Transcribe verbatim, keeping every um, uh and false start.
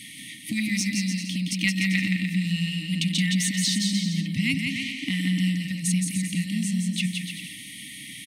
Four years ago, we came together out of a winter jam session in Winnipeg, and I've been the same for decades in church.